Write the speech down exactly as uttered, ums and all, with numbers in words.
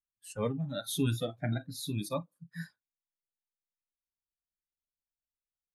الشاورما السوري، صح؟ بتحب الأكل السوري صح؟